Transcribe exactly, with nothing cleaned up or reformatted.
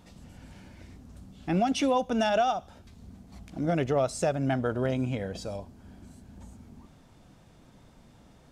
And once you open that up, I'm going to draw a seven-membered ring here. So